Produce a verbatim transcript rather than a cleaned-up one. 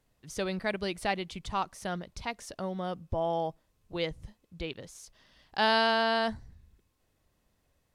So incredibly excited to talk some Texoma ball with Davis. Uh,